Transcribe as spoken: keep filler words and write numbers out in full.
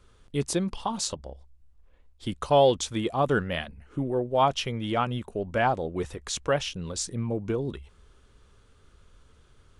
It's impossible." He called to the other men who were watching the unequal battle with expressionless immobility.